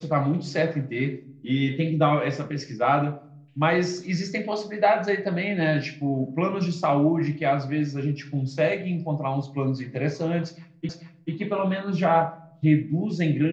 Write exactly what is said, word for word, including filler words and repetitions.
está muito certo em ter e tem que dar essa pesquisada. Mas existem possibilidades aí também, né? Tipo, planos de saúde, que às vezes a gente consegue encontrar uns planos interessantes e, e que pelo menos já reduzem grande